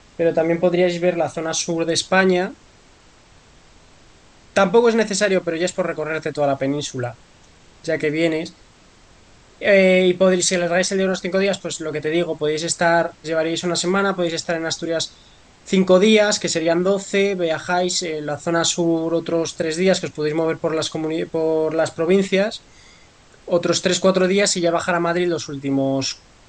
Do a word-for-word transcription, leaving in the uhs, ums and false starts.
Pero también podríais ver la zona sur de España. Tampoco es necesario, pero ya es por recorrerte toda la península, ya que vienes. Eh, y podréis, si alargáis el de unos cinco días, pues lo que te digo, podéis estar, llevaríais una semana, podéis estar en Asturias cinco días, que serían doce, viajáis en la zona sur otros tres días, que os podéis mover por las, comuni- por las provincias, otros tres cuatro días y ya bajar a Madrid los últimos